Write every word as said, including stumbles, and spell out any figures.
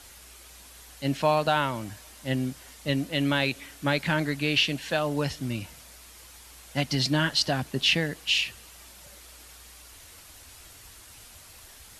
and fall down, and and, and my, my congregation fell with me. That does not stop the church.